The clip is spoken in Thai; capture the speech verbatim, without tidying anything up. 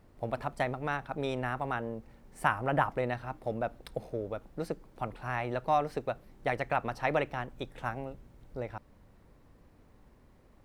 ผมประทับใจมากๆครับมีน้ำประมาณสามระดับเลยนะครับผมแบบโอ้โหแบบรู้สึกผ่อนคลายแล้วก็รู้สึกแบบอยากจะกลับมาใช้บริการอีกครั้งเลยครับ